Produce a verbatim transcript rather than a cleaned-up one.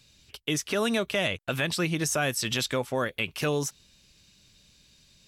is killing okay. Eventually he decides to just go for it and kills